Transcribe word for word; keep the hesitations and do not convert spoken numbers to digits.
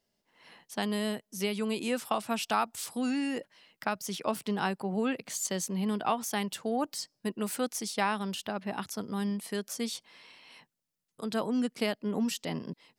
Seine sehr junge Ehefrau verstarb früh, gab sich oft in Alkoholexzessen hin und auch sein Tod, mit nur vierzig Jahren starb er achtzehnhundertneunundvierzig, unter ungeklärten Umständen.